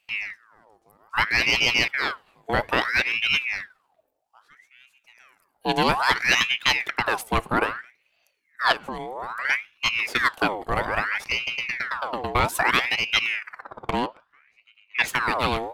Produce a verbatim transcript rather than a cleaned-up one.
Inilah yang kepada setiap orang. Aku sudah tahu orang-orang bahwa seorang ini bersama yang